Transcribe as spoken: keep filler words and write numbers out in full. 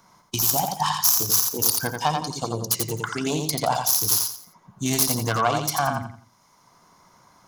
is that axis is perpendicular to the created axis using the right hand.